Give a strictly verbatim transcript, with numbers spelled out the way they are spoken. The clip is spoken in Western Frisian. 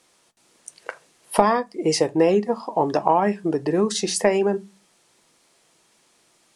Faak is it nedich om de eigen bedriuwssystemen